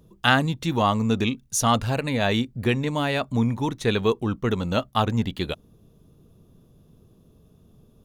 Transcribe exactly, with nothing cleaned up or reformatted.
Annuity വാങ്ങുന്നതിൽ സാധാരണയായി ഗണ്യമായ മുൻകൂർ ചെലവ് ഉൾപ്പെടുമെന്ന് അറിഞ്ഞിരിക്കുക.